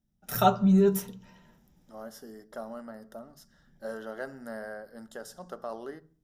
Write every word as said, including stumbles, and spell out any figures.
trente minutes. Ouais, c'est quand même intense. Euh, j'aurais une, euh, une question. Tu as parlé